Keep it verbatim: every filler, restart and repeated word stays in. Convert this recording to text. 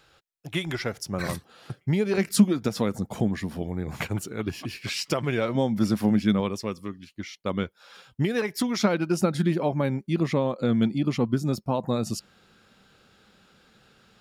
Gegen Geschäftsmänner. Mir direkt zuge... Das war jetzt eine komische Formulierung, ganz ehrlich. Ich stammel ja immer ein bisschen vor mich hin, aber das war jetzt wirklich Gestammel. Mir direkt zugeschaltet ist natürlich auch mein irischer, äh, mein irischer Businesspartner. Es ist